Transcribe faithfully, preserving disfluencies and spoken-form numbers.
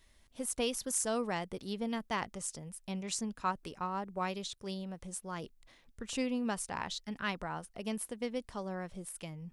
His face was so red that even at that distance, Anderson caught the odd whitish gleam of his light, protruding mustache and eyebrows against the vivid color of his skin.